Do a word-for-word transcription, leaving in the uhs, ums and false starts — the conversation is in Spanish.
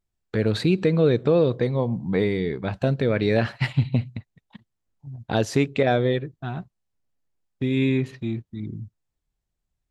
Pero sí, tengo de todo, tengo eh, bastante variedad. Así que a ver, ah, sí, sí, sí.